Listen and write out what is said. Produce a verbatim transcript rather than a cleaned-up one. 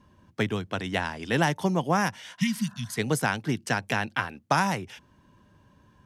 ไปโดยปริยายหลายๆคนบอกว่าให้ฝึกออกเสียงภาษาอังกฤษจากการอ่านป้าย